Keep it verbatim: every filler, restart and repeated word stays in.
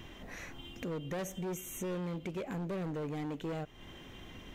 तो दस बीस मिनट के अंदर अंदर यानी कि